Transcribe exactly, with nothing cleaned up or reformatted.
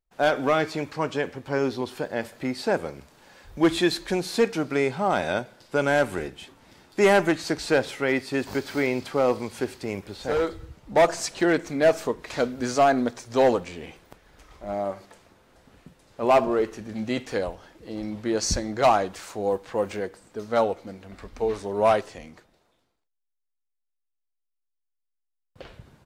at writing project proposals for F P seven, which is considerably higher than average. The average success rate is between twelve and fifteen percent. So, Box Security Network had design methodology uh, elaborated in detail in B S N Guide for project development and proposal writing.